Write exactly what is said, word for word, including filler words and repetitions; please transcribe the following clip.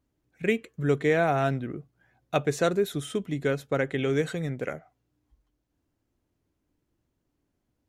Rick bloquea a Andrew, a pesar de sus súplicas para que lo dejen entrar.